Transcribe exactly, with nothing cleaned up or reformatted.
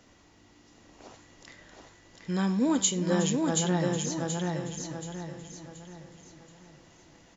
Нам очень даже понравится.